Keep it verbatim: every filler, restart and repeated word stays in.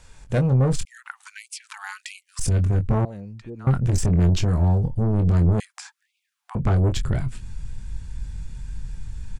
Then the most feared of the Knights of the Round Table said that Balin did not this adventure all only by wit, but by witchcraft.